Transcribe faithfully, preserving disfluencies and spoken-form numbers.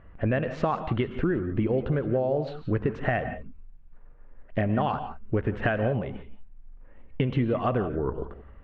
and then it sought to get through the ultimate walls with its head, and not with its head only, into the other world.